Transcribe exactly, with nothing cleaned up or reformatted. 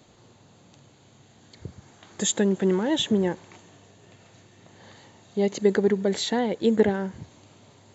Ты что, не понимаешь меня? Я тебе говорю, большая игра.